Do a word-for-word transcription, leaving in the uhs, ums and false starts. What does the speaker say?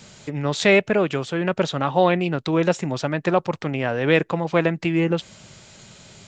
No sé, pero yo soy una persona joven y no tuve lastimosamente la oportunidad de ver cómo fue la M T V de los